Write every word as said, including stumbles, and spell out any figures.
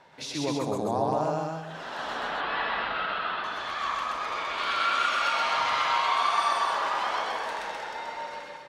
Is you a koala?